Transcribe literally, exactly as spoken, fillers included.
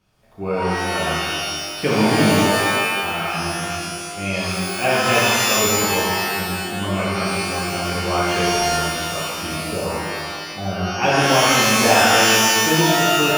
was uh, killing me. Um, and I had other people, and one of my friends was going to watch it and stuff too. So um, I've been watching that. I finished the first